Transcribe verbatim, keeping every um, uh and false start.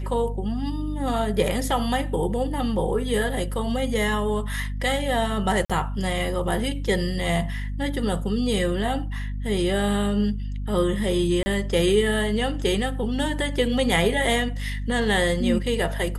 cô cũng uh, giảng xong mấy buổi, bốn năm buổi gì đó, thầy cô mới giao cái uh, bài tập nè, rồi bài thuyết trình nè, nói chung là cũng nhiều lắm. Thì uh, ừ thì uh, chị uh, nhóm chị nó cũng nói tới chân mới nhảy đó em, nên là nhiều khi gặp thầy